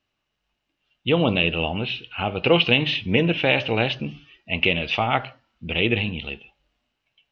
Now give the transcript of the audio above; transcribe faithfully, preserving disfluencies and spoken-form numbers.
Jonge Nederlanners hawwe trochstreeks minder fêste lesten en kinne it faak breder hingje litte.